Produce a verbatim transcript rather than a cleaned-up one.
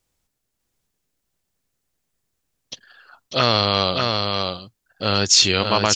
呃呃呃，企鹅妈妈